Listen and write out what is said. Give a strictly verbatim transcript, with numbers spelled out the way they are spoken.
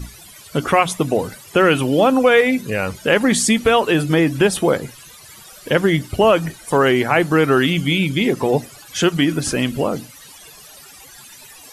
across the board. There is one way. Yeah. Every seatbelt is made this way. Every plug for a hybrid or E V vehicle should be the same plug.